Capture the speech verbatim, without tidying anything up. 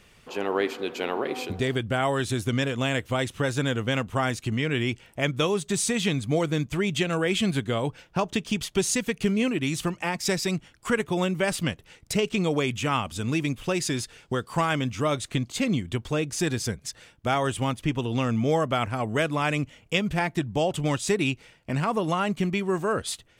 generation to generation. David Bowers is the Mid-Atlantic Vice President of Enterprise Community, and those decisions more than three generations ago helped to keep specific communities from accessing critical investment, taking away jobs and leaving places where crime and drugs continue to plague citizens. Bowers wants people to learn more about how redlining impacted Baltimore City and how the line can be reversed.